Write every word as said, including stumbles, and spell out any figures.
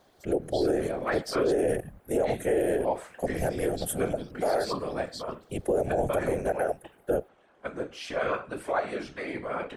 lo pude pude, digamos que con mis amigos nos solemos juntar y podemos también ganar un poquito.